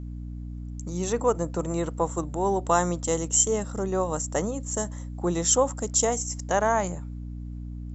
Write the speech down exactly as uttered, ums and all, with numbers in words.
ежегодный турнир по футболу памяти алексея хрулева станица кулешовка часть вторая